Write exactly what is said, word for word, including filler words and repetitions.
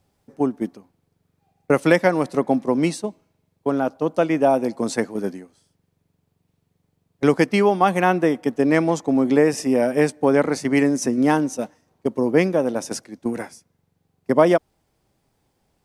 púlpito refleja nuestro compromiso con la totalidad del consejo de Dios. El objetivo más grande que tenemos como iglesia es poder recibir enseñanza que provenga de las Escrituras, que vaya